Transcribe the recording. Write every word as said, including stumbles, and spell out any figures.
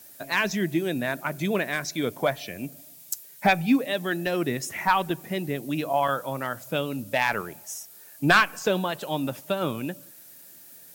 As you're doing that, I do want to ask you a question. Have you ever noticed how dependent we are on our phone batteries? Not so much on the phone,